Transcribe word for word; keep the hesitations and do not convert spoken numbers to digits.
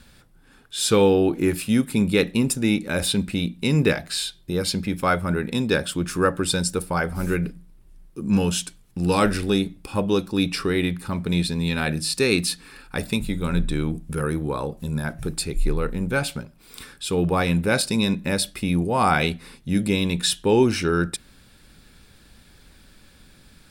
So if you can get into the S and P index, the S and P five hundred index, which represents the five hundred most largely publicly traded companies in the United States, I think you're going to do very well in that particular investment. So by investing in S P Y, you gain exposure to